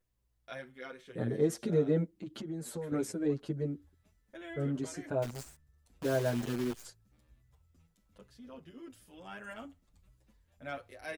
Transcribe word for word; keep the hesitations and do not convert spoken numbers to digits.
I've got to show you Yani guys this. eski Uh, dediğim iki bin it's pretty sonrası ve cool. iki bin Hello, öncesi everybody. tarzı değerlendirebiliriz. Tuxedo dude flying around. And now I